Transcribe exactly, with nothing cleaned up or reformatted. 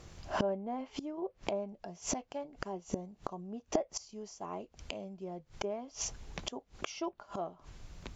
Her nephew and a second cousin committed suicide and their deaths took, shook her.